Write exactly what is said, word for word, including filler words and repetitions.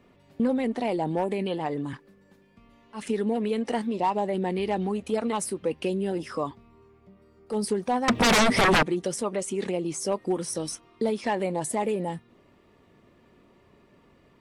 No me entra el amor en el alma, afirmó mientras miraba de manera muy tierna a su pequeño hijo. Consultada por Ángela Brito sobre si realizó cursos, la hija de Nazarena